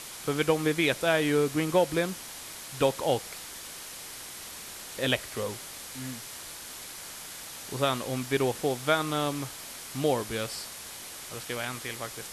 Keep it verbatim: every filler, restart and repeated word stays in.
För de vi vet är ju Green Goblin, Doc Ock, Electro. Mm. Och sen om vi då får Venom, Morbius, det ska vara en till faktiskt.